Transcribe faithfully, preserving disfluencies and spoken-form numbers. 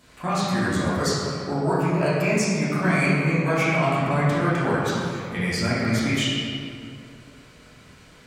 Prosecutor's office were working against Ukraine in Russian-occupied territories. In his nightly speech